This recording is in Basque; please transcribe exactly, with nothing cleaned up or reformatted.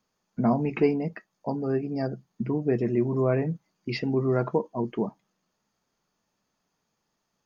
Naomi Kleinek ondo egina du bere liburuaren izenbururako hautua.